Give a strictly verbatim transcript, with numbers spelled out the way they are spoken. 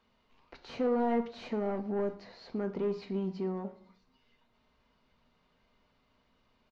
Пчела и пчеловод смотреть видео.